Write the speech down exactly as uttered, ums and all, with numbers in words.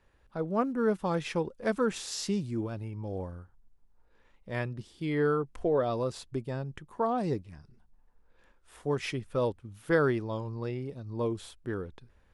I wonder if I shall ever see you any more." And here poor Alice began to cry again, for she felt very lonely and low-spirited.